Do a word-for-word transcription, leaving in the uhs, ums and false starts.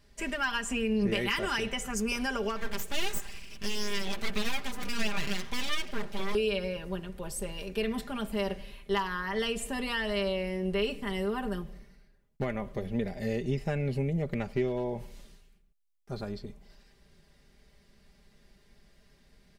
Siete Magazine sí, verano, ahí te estás viendo lo guapo que estés. Eh, preparado que has venido a la tele porque hoy, eh, bueno, pues eh, queremos conocer la, la historia de, de Ethan, Eduardo. Bueno, pues mira, eh, Ethan es un niño que nació... Estás ahí, sí.